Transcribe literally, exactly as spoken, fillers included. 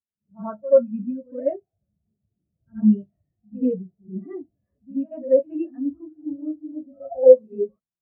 ঝটপট ভিডিও করে আমি দিয়ে দিচ্ছি। হ্যাঁ, দুইটা ড্রেসেরই আমি খুব সুন্দর সুন্দর দুটো কোড দিয়েছি।